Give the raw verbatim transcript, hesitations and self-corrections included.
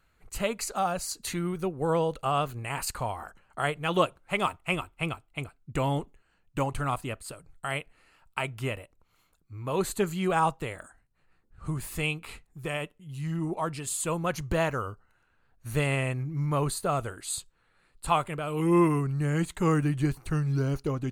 takes us to the world of NASCAR. All right. Now, look, hang on, hang on, hang on, hang on. Don't, don't turn off the episode. All right. I get it. Most of you out there who think that you are just so much better than most others, talking about, oh, NASCAR, they just turn left all the